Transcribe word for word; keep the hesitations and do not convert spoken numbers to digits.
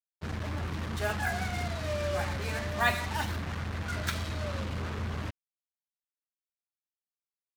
Jump. Right here. Right.